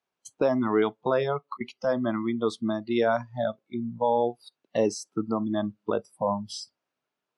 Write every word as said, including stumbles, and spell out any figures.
Stan RealPlayer, QuickTime and Windows Media have evolved as the dominant platforms.